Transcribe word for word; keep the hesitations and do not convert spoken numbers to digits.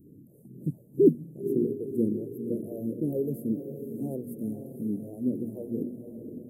Gemma, but uh, no, listen, I understand, and uh, I'm not going to hold it